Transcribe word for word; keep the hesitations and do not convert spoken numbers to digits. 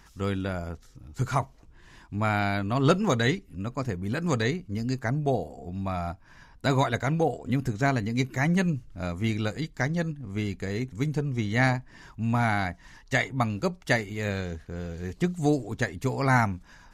rồi là thực học mà nó lẫn vào đấy, nó có thể bị lẫn vào đấy những cái cán bộ mà ta gọi là cán bộ nhưng thực ra là những cái cá nhân vì lợi ích cá nhân, vì cái vinh thân vì gia mà chạy bằng cấp, chạy uh, uh, chức vụ, chạy chỗ làm